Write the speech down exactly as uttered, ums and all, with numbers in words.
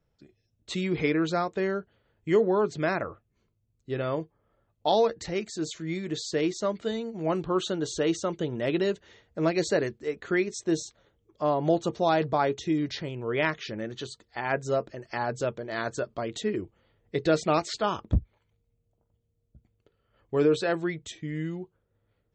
to you haters out there, your words matter. You know, all it takes is for you to say something, one person to say something negative. And like I said, it, it creates this uh, multiplied by two chain reaction, and it just adds up and adds up and adds up by two. It does not stop. Where there's every two